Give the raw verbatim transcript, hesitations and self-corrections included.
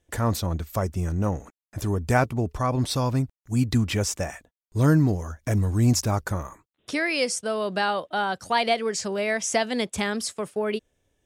counts on to fight the unknown. And through adaptable problem solving, we do just that. Learn more at marines dot com. Curious, though, about uh, Clyde Edwards-Helaire, seven attempts for forty.